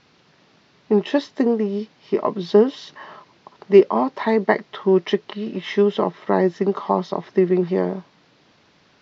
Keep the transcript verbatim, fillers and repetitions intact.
interestingly he observes they all tie back to tricky issues of rising cost of living here